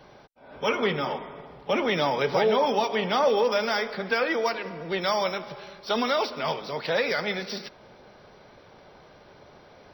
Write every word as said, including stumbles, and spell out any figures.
What do we know? What do we know? If I know what we know, then I can tell you what we know, and if someone else knows, okay? I mean, it's just...